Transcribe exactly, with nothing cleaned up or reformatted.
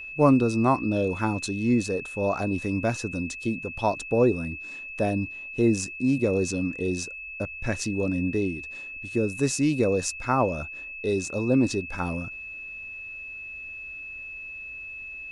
one does not know how to use it for anything better than to keep the pot boiling, then his egoism is a petty one indeed, because this egoist power is a limited power.